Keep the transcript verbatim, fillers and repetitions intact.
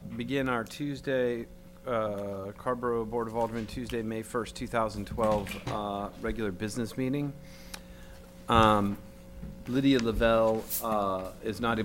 Begin our Tuesday, uh, Carrboro Board of Aldermen, Tuesday, May first, two thousand twelve, uh, regular business meeting. Um, Lydia Lavelle uh, is not